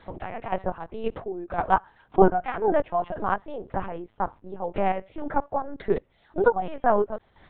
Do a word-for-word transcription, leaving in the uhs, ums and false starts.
同大家介紹下啲配腳啦。配腳簡單地坐出馬先，就係十二號嘅超級軍團，咁都可以就就